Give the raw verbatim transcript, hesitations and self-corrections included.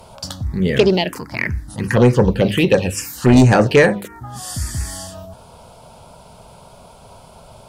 yeah. getting medical care. And coming from a country that has free healthcare,